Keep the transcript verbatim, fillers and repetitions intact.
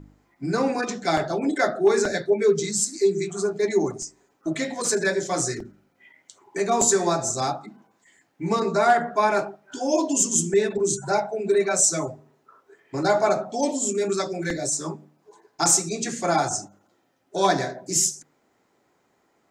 Não mande carta. A única coisa é, como eu disse em vídeos anteriores. O que, que você deve fazer? Pegar o seu WhatsApp, mandar para todos os membros da congregação. Mandar para todos os membros da congregação a seguinte frase. Olha,